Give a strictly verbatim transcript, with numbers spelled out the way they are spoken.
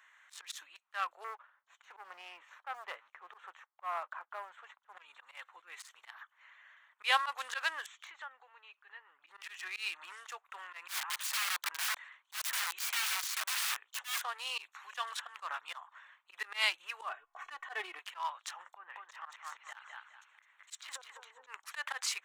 쓸 수 있다고 수치고문이 수감된 교도소 측과 가까운 소식통을 인용해 보도했습니다. 미얀마 군정은 수치전 고문이 이끄는 민주주의 민족동맹의 압승으로 끝난 이천이십일 십이월 총선이 부정선거라며 이듬해 이월 쿠데타를 일으켜 정권을 장악했습니다. 수치전 고문은 쿠데타 직